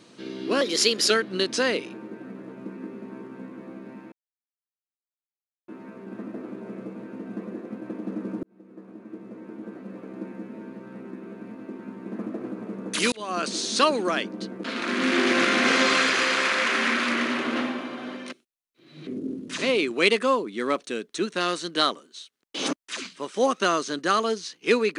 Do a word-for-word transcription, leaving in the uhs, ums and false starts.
Well, you seem certain it's A. You are so right. Hey, way to go. You're up to two thousand dollars. For four thousand dollars, here we go.